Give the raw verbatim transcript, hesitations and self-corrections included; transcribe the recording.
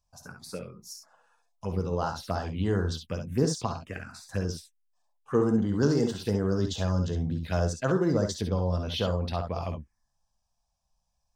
episodes over the last five years. But this podcast has proven to be really interesting and really challenging because everybody likes to go on a show and talk about how